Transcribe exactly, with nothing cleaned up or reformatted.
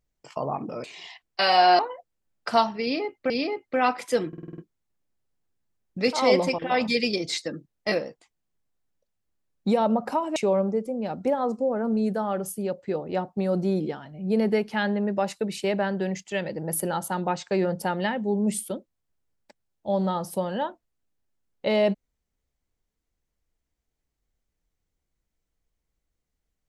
falan böyle. Ee, kahveyi bıraktım ve çaya Allah tekrar Allah. geri geçtim. Evet. Ya ama kahve içiyorum dedim ya, biraz bu ara mide ağrısı yapıyor. Yapmıyor değil yani. Yine de kendimi başka bir şeye ben dönüştüremedim. Mesela sen başka yöntemler bulmuşsun. Ondan sonra e,